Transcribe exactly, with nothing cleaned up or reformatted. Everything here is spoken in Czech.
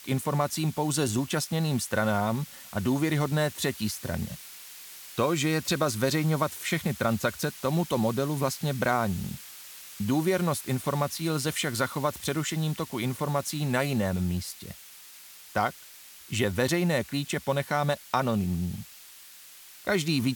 k informacím pouze zúčastněným stranám a důvěryhodné třetí straně. To, že je třeba zveřejňovat všechny transakce, tomuto modelu vlastně brání. Důvěrnost informací lze však zachovat přerušením toku informací na jiném místě. Tak, že veřejné klíče ponecháme anonymní. Každý ví,